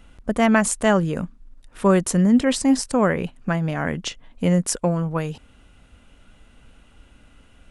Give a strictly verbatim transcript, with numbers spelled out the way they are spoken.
But I must tell you, for it's an interesting story, my marriage, in its own way.